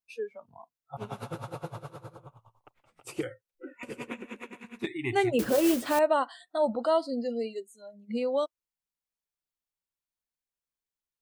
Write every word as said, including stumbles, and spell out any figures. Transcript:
是什么？天，这一点。那你可以猜吧？那我不告诉你最后一个字，你可以问。